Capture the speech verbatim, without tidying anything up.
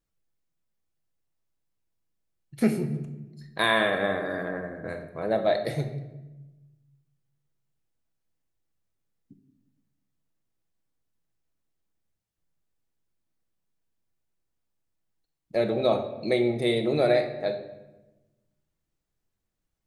À, à, à, à, hóa ra vậy. Ờ, đúng rồi, mình thì đúng rồi đấy. Thật.